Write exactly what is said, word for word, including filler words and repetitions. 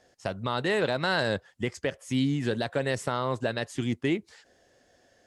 Ça demandait vraiment euh, de l'expertise, de la connaissance, de la maturité.